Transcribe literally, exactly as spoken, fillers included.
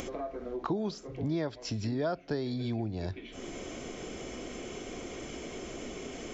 Курс нефти девятое июня.